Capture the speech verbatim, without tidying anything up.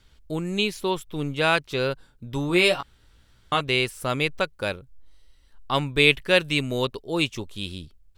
उन्नी सौ सतुंजा च दुए दे समें तक्कर अम्बेडकर दी मौत होई चुकी ही।